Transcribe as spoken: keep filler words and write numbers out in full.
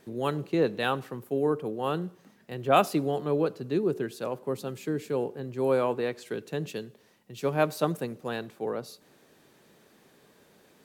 One kid, down from four to one, and Jossie won't know what to do with herself. Of course, I'm sure she'll enjoy all the extra attention, and she'll have something planned for us.